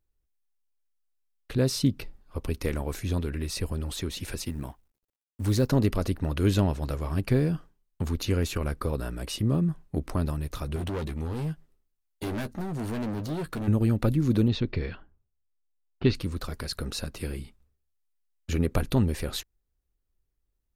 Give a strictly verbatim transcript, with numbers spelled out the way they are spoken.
Classique, reprit-elle en refusant de le laisser renoncer aussi facilement. Vous attendez pratiquement deux ans avant d'avoir un cœur, vous tirez sur la corde un maximum, au point d'en être à deux doigts de mourir, et maintenant vous venez me dire que nous n'aurions pas dû vous donner ce cœur. Qu'est-ce qui vous tracasse comme ça, Thierry? Je n'ai pas le temps de me faire suivre.